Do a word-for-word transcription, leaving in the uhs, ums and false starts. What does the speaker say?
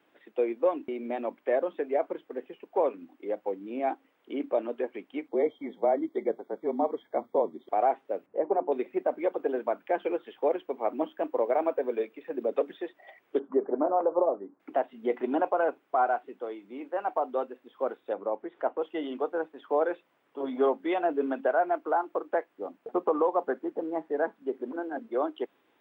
φυτοειδών υμενοπτέρων σε διάφορες περιοχές του κόσμου. Η Ιαπωνία, η Νότια Αφρική που έχει εισβάλει και εγκατασταθεί ο μαύρος ακαθόδης. Παράσταση. Έχουν αποδειχθεί τα πιο αποτελεσματικά σε όλες τις χώρες που εφαρμόστηκαν προγράμματα βιολογικής αντιμετώπισης του συγκεκριμένου αλευρόδι. Τα συγκεκριμένα παρα... παρασιτοειδή δεν απαντώνται στις χώρες της Ευρώπης, καθώς και γενικότερα στις χώρες του European Mediterranean Plant Protection. Αυτό το λόγο απαιτείται μια σειρά συγκεκριμένων ενεργειών και